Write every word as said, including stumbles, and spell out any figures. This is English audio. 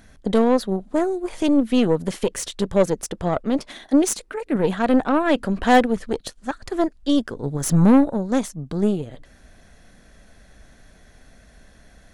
The doors were well within view of the fixed deposits department, and Mister Gregory had an eye compared with which that of an eagle was more or less bleared.